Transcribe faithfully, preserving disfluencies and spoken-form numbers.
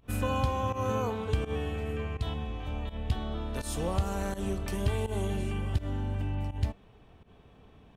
for me. That's why you came.